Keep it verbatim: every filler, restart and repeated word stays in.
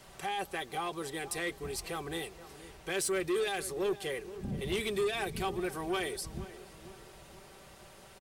path that gobbler's going to take when he's coming in. Best way to do that is to locate him. And you can do that a couple different ways.